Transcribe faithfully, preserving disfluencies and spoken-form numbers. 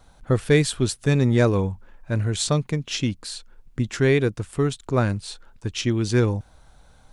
Her face was thin and yellow, and her sunken cheeks betrayed at the first glance that she was ill.